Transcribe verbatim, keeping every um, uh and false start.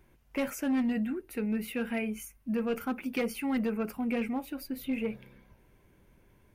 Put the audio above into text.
Personne ne doute, monsieur Reiss, de votre implication et de votre engagement sur ce sujet.